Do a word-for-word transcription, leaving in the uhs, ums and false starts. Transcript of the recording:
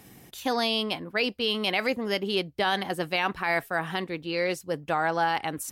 killing and raping and everything that he had done as a vampire for a hundred years with Darla and